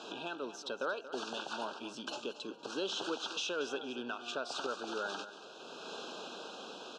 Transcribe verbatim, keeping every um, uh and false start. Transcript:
handles to the right will make it more easy to get to position, which shows that you do not trust whoever you are in.